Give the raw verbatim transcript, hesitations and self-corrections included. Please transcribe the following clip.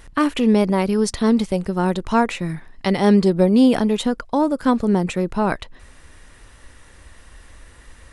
After midnight, it was time to think of our departure, and M. de Bernis undertook all the complimentary part.